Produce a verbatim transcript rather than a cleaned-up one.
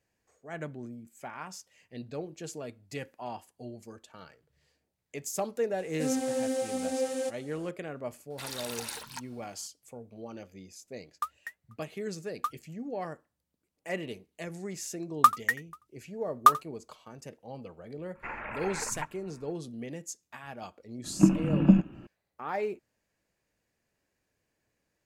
incredibly fast and don't just like dip off over time. It's something that is a hefty investment, right? You're looking at about four hundred dollars U S for one of these things. But here's the thing. If you are editing every single day, if you are working with content on the regular, those seconds, those minutes add up and you scale that. I